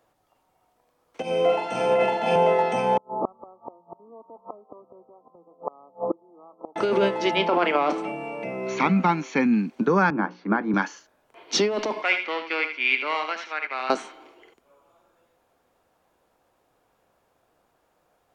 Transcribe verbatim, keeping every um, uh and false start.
国分寺に停まります。さんばん線ドアが閉まります。中央特快東京行きドアが閉まります。